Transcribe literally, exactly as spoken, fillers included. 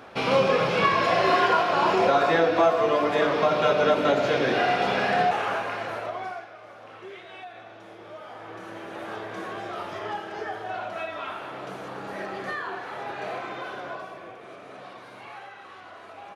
Daniel patru, România în partea dreaptă a scenei.